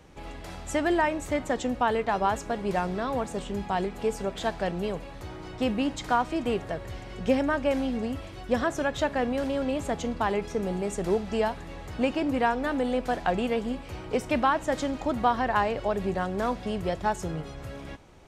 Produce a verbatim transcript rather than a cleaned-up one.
Civil line स्थित सचिन पायलट आवास पर वीरांगना और सचिन पायलट के सुरक्षा कर्मियों के बीच काफी देर तक गहमा गहमी हुई। यहां सुरक्षा कर्मियों ने उन्हें सचिन पायलट से मिलने से रोक दिया, लेकिन वीरांगना मिलने पर अड़ी रही। इसके बाद सचिन खुद बाहर आए और वीरांगनाओं की व्यथा सुनी।